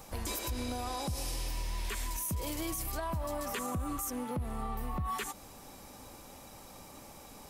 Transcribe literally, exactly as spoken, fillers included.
I used to know, say these flowers once in bloom.